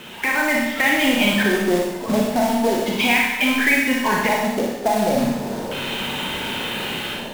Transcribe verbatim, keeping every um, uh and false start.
Government spending increases may translate to tax increases or deficit spending.